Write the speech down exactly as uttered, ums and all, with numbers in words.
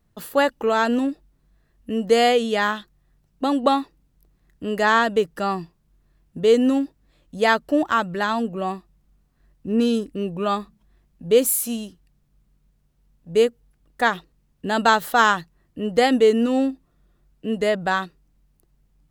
Fuekloanu ndeya gbongbon nga bekan benu yakun abla nglon ni nglon besi beka. Number five ndebenu ndeba